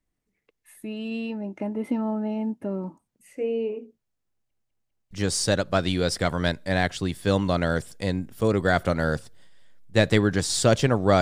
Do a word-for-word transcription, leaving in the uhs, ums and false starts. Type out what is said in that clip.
Sí, me encanta ese momento. Sí. Just set up by the U S government and actually filmed on Earth and photographed on Earth, that they were just such in a rush